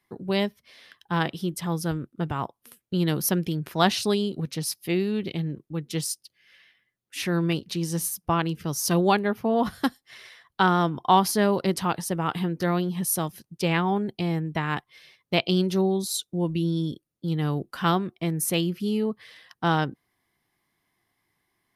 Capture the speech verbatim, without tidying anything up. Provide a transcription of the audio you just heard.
with. Uh, he tells him about, you know, something fleshly, which is food, and would just sure make Jesus' body feel so wonderful. Um, also, it talks about him throwing himself down and that the angels will be, you know, come and save you. Uh,